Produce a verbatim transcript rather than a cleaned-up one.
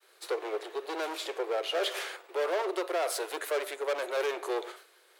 stopniowo, tylko dynamicznie pogarszać, bo rąk do pracy wykwalifikowanych na rynku